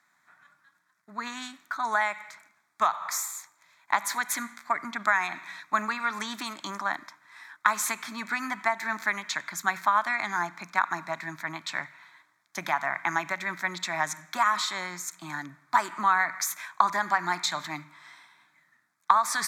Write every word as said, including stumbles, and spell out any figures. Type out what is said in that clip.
We collect books. That's what's important to Brian. When we were leaving England, I said, can you bring the bedroom furniture? Because my father and I picked out my bedroom furniture together. And my bedroom furniture has gashes and bite marks, all done by my children. Also